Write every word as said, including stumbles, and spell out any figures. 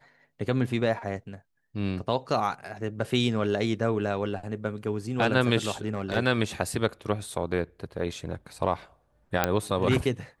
نكمل فيه باقي حياتنا. امم تتوقع هتبقى فين، ولا اي دولة، ولا هنبقى متجوزين، ولا انا نسافر مش لوحدنا، ولا انا ايه؟ مش هسيبك تروح السعوديه تتعيش هناك صراحه. يعني بص انا ليه بقى كده؟